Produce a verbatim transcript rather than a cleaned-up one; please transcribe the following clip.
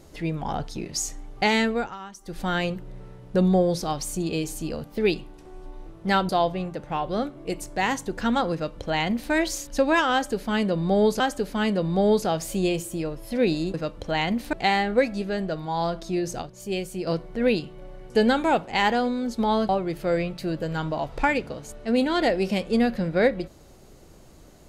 three molecules. And we're asked to find the moles of C A C O three. Now, solving the problem, it's best to come up with a plan first. So we're asked to find the moles, asked to find the moles of C A C O three with a plan first, and we're given the molecules of C A C O three. The number of atoms, molecules, referring to the number of particles. And we know that we can interconvert between